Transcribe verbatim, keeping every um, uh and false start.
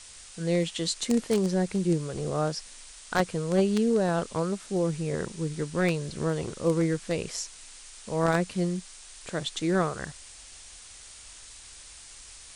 and there's just two things I can do, Moneylaws. I can lay you out on the floor here with your brains running over your face, or I can trust to your honor.